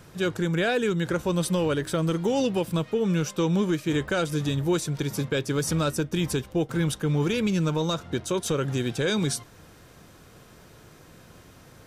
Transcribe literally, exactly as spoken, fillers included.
Видео Крым Реалии, у микрофона снова Александр Голубов. Напомню, что мы в эфире каждый день в восемь тридцать пять и восемнадцать тридцать по крымскому времени на волнах пятьсот сорок девять эй эм и